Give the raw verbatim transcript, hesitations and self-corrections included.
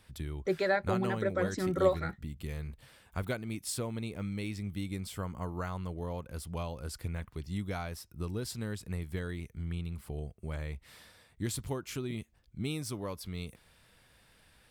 Te queda como una preparación roja. I've gotten to meet so many amazing vegans from around the world, as well as connect with you guys, the listeners, in a very meaningful way. Your support truly means the world to me.